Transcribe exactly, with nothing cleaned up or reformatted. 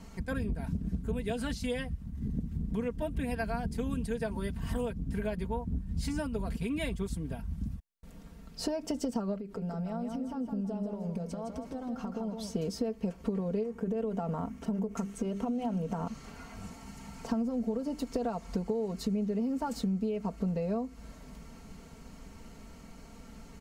떨어집니다. 그러면 여섯 시에 물을 펌핑에다가 저온 저장고에 바로 들어가지고 신선도가 굉장히 좋습니다. 수액 채취 작업이 끝나면 생산 공장으로 옮겨져 특별한 가공 없이 수액 백 퍼센트를 그대로 담아 전국 각지에 판매합니다. 장성 고로쇠 축제를 앞두고 주민들이 행사 준비에 바쁜데요.